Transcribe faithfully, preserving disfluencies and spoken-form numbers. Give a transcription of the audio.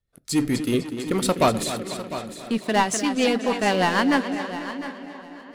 τζι πι τι και μας απάντησε. Η φράση «βλέπω καλά»